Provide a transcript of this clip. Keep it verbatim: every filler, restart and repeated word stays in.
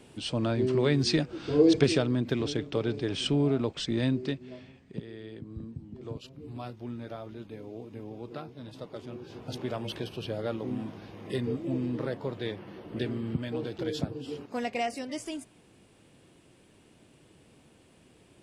Zona de influencia, especialmente los sectores del sur, el occidente, eh, los más vulnerables de, de Bogotá. En esta ocasión aspiramos que esto se haga lo, en un récord de, de menos de tres años. Con la creación de este